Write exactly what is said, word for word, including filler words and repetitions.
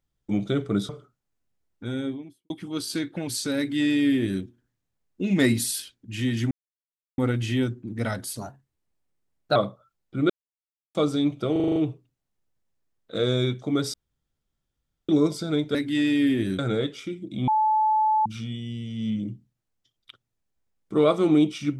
Como tempo nisso? É, vamos supor que você consegue um mês de, de moradia grátis lá. Tá. Primeiro fazer então é começar freelancer na internet em- de provavelmente de